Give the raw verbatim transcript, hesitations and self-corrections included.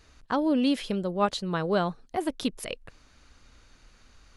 I will leave him the watch in my will as a keepsake.